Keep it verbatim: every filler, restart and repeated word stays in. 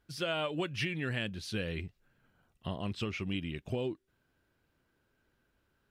Uh, what Junior had to say uh, on social media. Quote,